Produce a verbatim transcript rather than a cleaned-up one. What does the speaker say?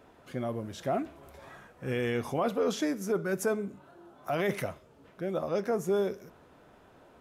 בחינה במשכן. חומש בראשית זה בעצם הרקע, כן? הרקע זה